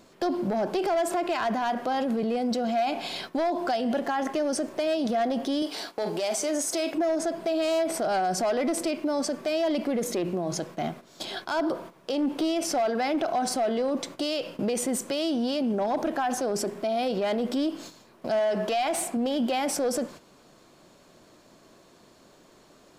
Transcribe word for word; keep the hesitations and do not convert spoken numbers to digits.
तो भौतिक अवस्था के आधार पर विलयन जो है वो कई प्रकार के हो सकते हैं, यानी कि वो गैसियस स्टेट में हो सकते हैं, सॉलिड स्टेट में हो सकते हैं या लिक्विड स्टेट में हो सकते हैं। अब इनके सॉल्वेंट और सॉल्यूट के बेसिस पे ये नौ प्रकार से हो सकते हैं, यानी कि गैस में गैस हो सकती